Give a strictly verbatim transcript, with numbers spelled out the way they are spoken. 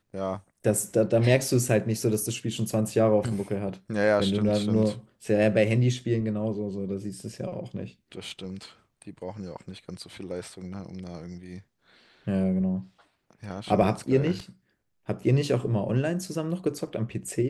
Ja. Das, da, da merkst du es halt nicht so, dass das Spiel schon zwanzig Jahre auf dem Buckel hat. Ja, ja, Wenn du stimmt, dann stimmt. nur, ist ja bei Handyspielen genauso, so, da siehst du es ja auch nicht. Das stimmt. Die brauchen ja auch nicht ganz so viel Leistung, ne, um da irgendwie. Ja, genau. Ja, schon Aber ganz habt ihr geil. nicht, habt ihr nicht auch immer online zusammen noch gezockt am P C